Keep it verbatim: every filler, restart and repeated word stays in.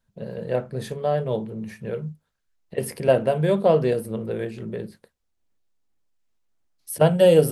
e, yaklaşımla aynı olduğunu düşünüyorum. Eskilerden bir yok aldı yazılımda Visual Basic. Sen ne yazılım